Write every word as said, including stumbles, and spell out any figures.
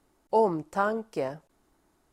omtanke,